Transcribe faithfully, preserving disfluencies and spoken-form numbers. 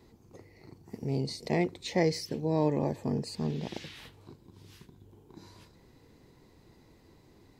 That means don't chase the wildlife on Sunday.